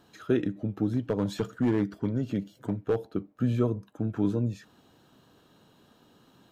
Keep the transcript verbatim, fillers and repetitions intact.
discret est composé par un circuit électronique qui comporte plusieurs composants discrets.